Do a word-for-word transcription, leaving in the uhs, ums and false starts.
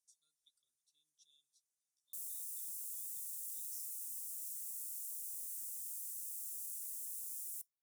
should not be contingent on the outcome of the case.